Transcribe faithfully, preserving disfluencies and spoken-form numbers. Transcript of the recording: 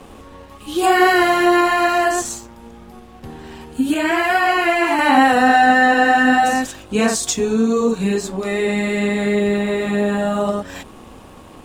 Yes. Yes. Yes to His will.